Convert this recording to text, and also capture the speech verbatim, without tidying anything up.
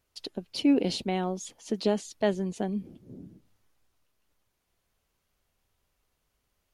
of two Ishmaels, suggests Bezenson.